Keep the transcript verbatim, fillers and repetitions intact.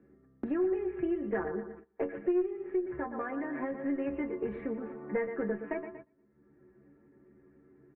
You may feel dull, experiencing some minor health-related issues that could affect